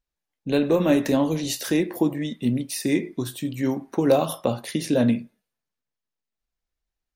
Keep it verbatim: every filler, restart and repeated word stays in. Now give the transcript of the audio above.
L'album a été enregistré, produit et mixé aux studios Polar par Chris Laney.